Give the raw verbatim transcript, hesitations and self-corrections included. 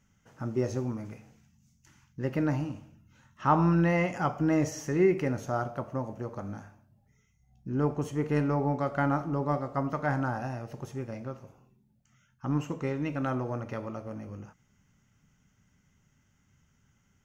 हम भी ऐसे घूमेंगे। लेकिन नहीं, हमने अपने शरीर के अनुसार कपड़ों का प्रयोग करना है। लोग कुछ भी कहें, लोगों का कहना, लोगों का कम तो कहना है, वो तो कुछ भी कहेंगे, तो हम उसको केयर नहीं करना लोगों ने क्या बोला क्यों नहीं बोला।